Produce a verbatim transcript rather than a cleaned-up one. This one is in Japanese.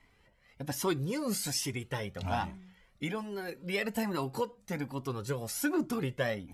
やっぱそういうニュース知りたいとか、はい、いろんなリアルタイムで起こってることの情報をすぐ取りたい